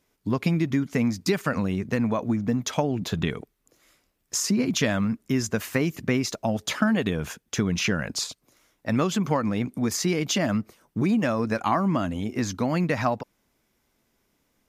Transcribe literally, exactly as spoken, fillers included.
looking to do things differently than what we've been told to do. C H M is the faith-based alternative to insurance. And most importantly, with C H M, we know that our money is going to help